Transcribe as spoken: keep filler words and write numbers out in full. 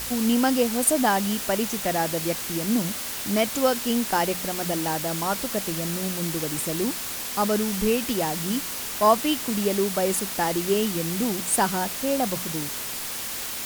ನಿಮಗೆ ಹೊಸದಾಗಿ ಪರಿಚಿತರಾದ ವ್ಯಕ್ತಿಯನ್ನು ನೆಟ್ವರ್ಕಿಂಗ್ ಕಾರ್ಯಕ್ರಮದಲ್ಲಾದ ಮಾತುಕತೆಯನ್ನು ಮುಂದುವರಿಸಲು ಅವರು ಭೇಟಿಯಾಗಿ ಕಾಫಿ ಕುಡಿಯಲು ಬಯಸುತ್ತಾರೆಯೇ ಎಂದೂ ಸಹ ಕೇಳಬಹುದು.